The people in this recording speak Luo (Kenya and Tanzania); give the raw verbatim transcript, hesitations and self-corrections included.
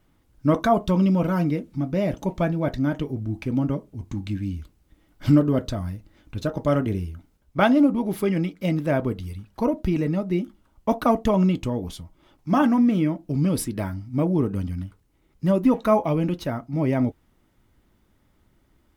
Nokawo tong'ni morange maber kopani wat ng'ato obuke mondo otugi wiye. Nodwa toye to chako paro diriyo. Bang'e noduogo fwenyo ni en dhahabu adieri. Koro pile ne odhi okawo tong'ni to ouso. Ma nomiyo omeo sidang' ma wuoro donjone. Ne odhi okawo awendo cha moyang'o.